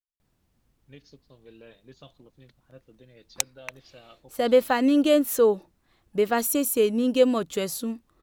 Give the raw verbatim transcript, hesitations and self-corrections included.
نفسي اقسم بالله لسه مخلصين امتحانات والدنيا يتشدى نفسي. سبب فانينجن سو بفاسي سي نينجن موتشوسو